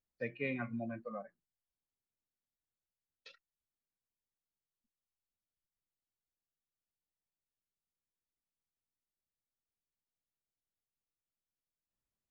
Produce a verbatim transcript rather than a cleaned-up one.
Sé que en algún momento lo haré.